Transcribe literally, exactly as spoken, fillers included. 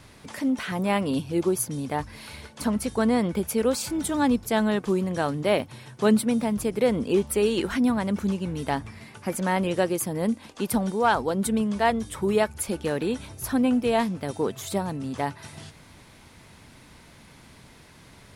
큰 반향이 일고 있습니다. 정치권은 대체로 신중한 입장을 보이는 가운데 원주민 단체들은 일제히 환영하는 분위기입니다. 하지만 일각에서는 이 정부와 원주민 간 조약 체결이 선행돼야 한다고 주장합니다.